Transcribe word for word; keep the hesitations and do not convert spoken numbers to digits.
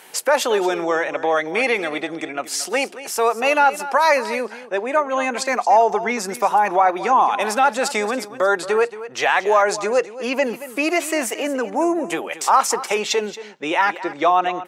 especially when we're in a boring meeting or we didn't get enough sleep, so it may not surprise you that we don't really understand all the reasons behind why we yawn. And it's not just humans, birds do it, jaguars do it, even fetuses in the womb do it. Oscitation, the act of yawning,